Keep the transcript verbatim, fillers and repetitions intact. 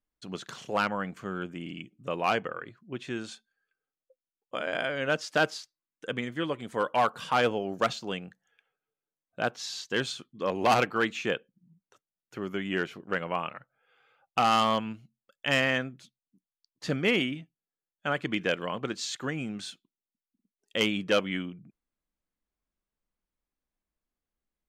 was clamoring for the the library, which is, I mean, that's that's. I mean, if you're looking for archival wrestling, that's there's a lot of great shit through the years with Ring of Honor. Um, and to me, and I could be dead wrong, but it screams A E W